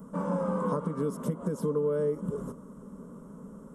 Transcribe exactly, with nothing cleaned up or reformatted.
Have to just kick this one away.